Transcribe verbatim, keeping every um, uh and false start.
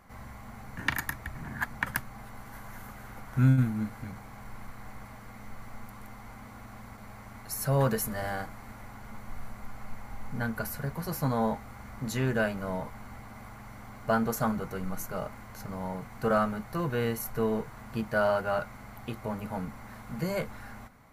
うんうんうん。そうですね。なんかそれこそその従来のバンドサウンドといいますか、そのドラムとベースとギターがいっぽんにほんで